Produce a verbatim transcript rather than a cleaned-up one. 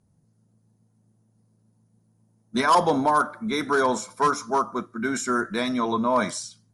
The album marked Gabriel's first work with producer Daniel Lanois.